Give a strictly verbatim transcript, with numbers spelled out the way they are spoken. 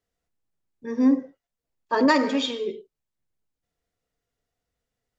嗯哼，啊，那你就是